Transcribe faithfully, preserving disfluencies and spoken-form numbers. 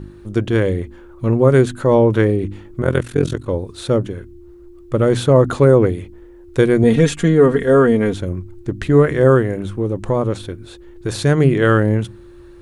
of the day on what is called a metaphysical subject. But I saw clearly that in the history of Arianism, the pure Arians were the Protestants. The semi-Arians